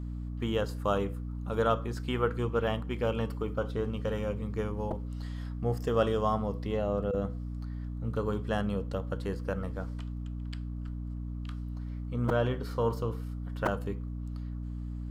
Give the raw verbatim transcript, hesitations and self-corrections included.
P S five. अगर आप इस कीवर्ड के ऊपर रैंक भी कर लें तो कोई परचेज नहीं करेगा, क्योंकि वो मुफ्ते वाली आवाम होती है और उनका कोई प्लान नहीं होता परचेज करने का। Invalid source of traffic,